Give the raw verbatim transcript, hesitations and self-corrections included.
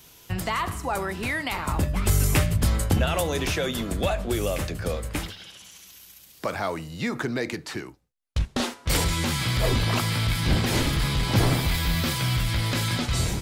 And that's why we're here now. Not only to show you what we love to cook, but how you can make it too.